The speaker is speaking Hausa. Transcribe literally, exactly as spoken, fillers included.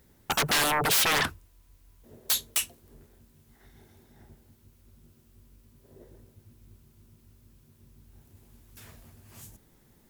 a bayan bishiya.